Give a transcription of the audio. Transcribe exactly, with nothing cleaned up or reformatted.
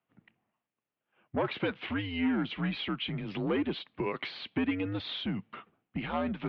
Mark spent three years researching his latest book, Spitting in the Soup, Behind the